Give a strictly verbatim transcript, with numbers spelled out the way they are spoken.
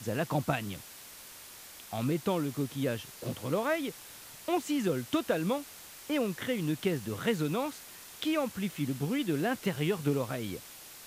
à la campagne. En mettant le coquillage contre l'oreille, on s'isole totalement et on crée une caisse de résonance qui amplifie le bruit de l'intérieur de l'oreille.